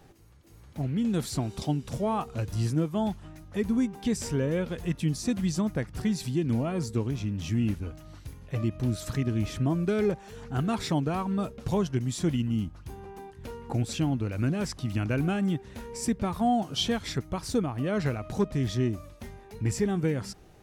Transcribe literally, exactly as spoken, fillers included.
En mille neuf cent trente-trois, à dix-neuf ans, Hedwig Kessler est une séduisante actrice viennoise d'origine juive. Elle épouse Friedrich Mandl, un marchand d'armes proche de Mussolini. Conscient de la menace qui vient d'Allemagne, ses parents cherchent par ce mariage à la protéger. Mais c'est l'inverse.